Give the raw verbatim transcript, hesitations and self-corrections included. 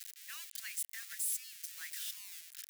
No place ever seemed like home.